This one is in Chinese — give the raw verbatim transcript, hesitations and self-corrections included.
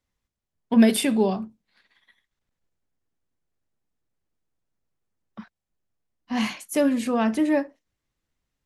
我没去过。哎，就是说啊，就是